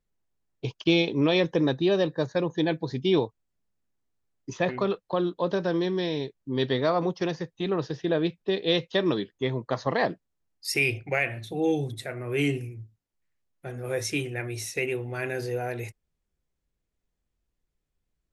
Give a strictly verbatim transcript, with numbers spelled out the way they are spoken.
es que no hay alternativa de alcanzar un final positivo. ¿Y sabes Sí. cuál, cuál otra también me, me pegaba mucho en ese estilo? No sé si la viste, es Chernobyl, que es un caso real. Sí, bueno, uh, Chernobyl, cuando decís la miseria humana llevada al